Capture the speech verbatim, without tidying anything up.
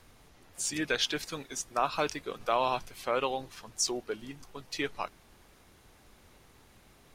Ziel der Stiftung ist nachhaltige und dauerhafte Förderung von Zoo Berlin und Tierparken.